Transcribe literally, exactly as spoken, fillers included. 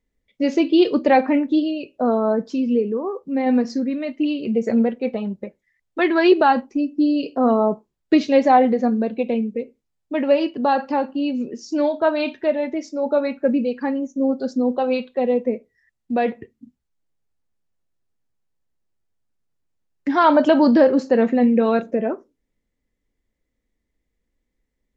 जैसे कि उत्तराखंड की ही चीज ले लो। मैं मसूरी में थी दिसंबर के टाइम पे, बट वही बात थी कि अ, पिछले साल दिसंबर के टाइम पे, बट वही बात था कि स्नो का वेट कर रहे थे। स्नो का वेट कभी देखा नहीं, स्नो तो स्नो का वेट कर रहे थे। बट हाँ, मतलब उधर उस तरफ लंडौर तरफ।